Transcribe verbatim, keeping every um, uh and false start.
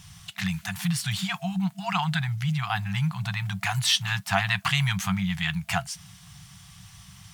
klingt, dann findest du hier oben oder unter dem Video einen Link, unter dem du ganz schnell Teil der Premium-Familie werden kannst.